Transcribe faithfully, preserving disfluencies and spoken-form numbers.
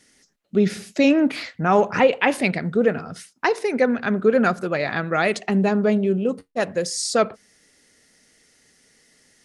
we think, no, I, I think I'm good enough. I think I'm, I'm good enough the way I am, right? And then when you look at the sub